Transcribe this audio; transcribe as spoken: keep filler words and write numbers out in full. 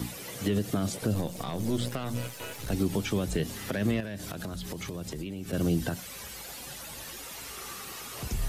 devätnásteho augusta. Ak ju počúvate v premiére, ak nás počúvate v iný termín, tak